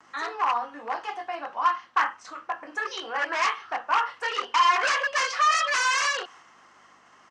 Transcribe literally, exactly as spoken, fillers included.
จริงเหรอหรือว่าแกจะไปแบบว่าตัดชุดแบบเป็นเจ้าหญิงเลยไหมแบบว่าเจ้าหญิงแอเรียลที่แกชอบไง